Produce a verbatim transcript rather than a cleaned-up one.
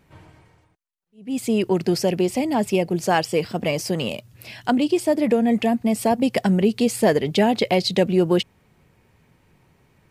BBC Urdu service है नाजिया गुलजार से खबरें सुनिए। अमरीकी सदर डोनाल्ड ट्रंप ने साबिक अमरीकी सदर जॉर्ज एच डब्ल्यू बुश